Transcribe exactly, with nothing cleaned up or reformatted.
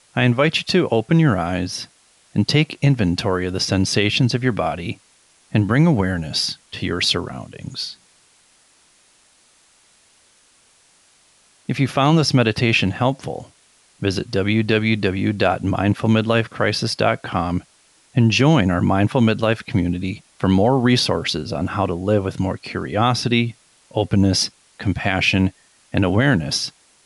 I invite you to open your eyes and take inventory of the sensations of your body and bring awareness to your surroundings. If you found this meditation helpful, visit w w w dot mindful midlife crisis dot com and join our Mindful Midlife community for more resources on how to live with more curiosity, openness, compassion, and awareness